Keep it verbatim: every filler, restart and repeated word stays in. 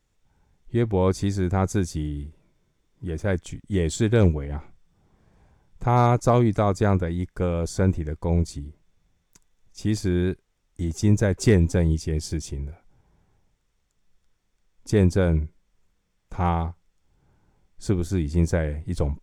约伯其实他自己也在也是认为啊，他遭遇到这样的一个身体的攻击，其实已经在见证一件事情了，见证他是不是已经在一种